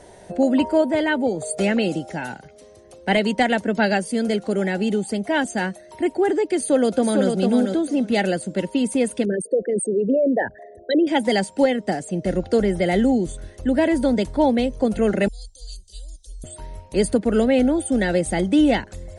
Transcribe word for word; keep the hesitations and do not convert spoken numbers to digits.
Público de La Voz de América. Para evitar la propagación del coronavirus en casa, recuerde que solo toma solo unos toma minutos unos... limpiar las superficies que más toquen su vivienda, manijas de las puertas, interruptores de la luz, lugares donde come, control remoto, entre otros. Esto por lo menos una vez al día.